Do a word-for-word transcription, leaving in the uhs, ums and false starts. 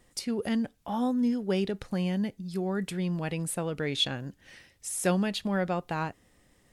to an all-new way to plan your dream wedding celebration. So much more about that